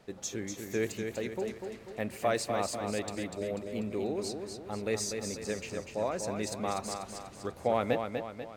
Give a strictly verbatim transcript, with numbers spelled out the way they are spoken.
to thirty people, and face masks will need to be worn indoors unless an exemption applies, and this mask requirement